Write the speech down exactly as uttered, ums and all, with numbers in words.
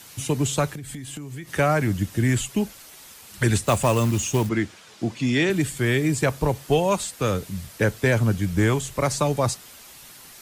sobre o sacrifício vicário de Cristo. Ele está falando sobre o que ele fez e a proposta eterna de Deus para a salvação